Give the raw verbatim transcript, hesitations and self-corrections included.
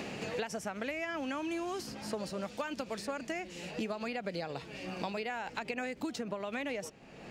Plaza Asamblea, un ómnibus, somos unos cuantos por suerte y vamos a ir a pelearla. Vamos a ir a, a que nos escuchen por lo menos y así.